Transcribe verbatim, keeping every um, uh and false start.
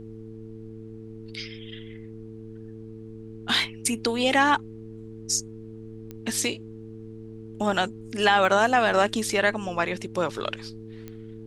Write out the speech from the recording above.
Ay, si tuviera, sí, bueno, la verdad, la verdad quisiera como varios tipos de flores.